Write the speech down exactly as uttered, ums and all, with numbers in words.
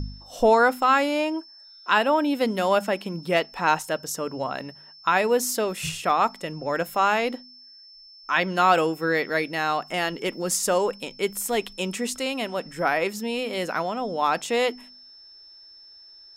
horrifying. I don't even know if I can get past episode one. I was so shocked and mortified. I'm not over it right now, and it was so, it's like interesting, and what drives me is I want to watch it